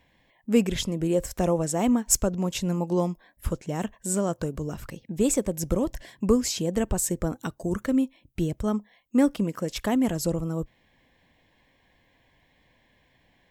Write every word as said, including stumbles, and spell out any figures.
Выигрышный билет второго займа с подмоченным углом, футляр с золотой булавкой. Весь этот сброд был щедро посыпан окурками, пеплом, мелкими клочками разорванного